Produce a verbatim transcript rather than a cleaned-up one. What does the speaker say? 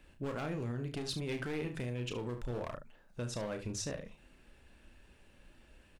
What I learned gives me a great advantage over pole art. That's all I can say.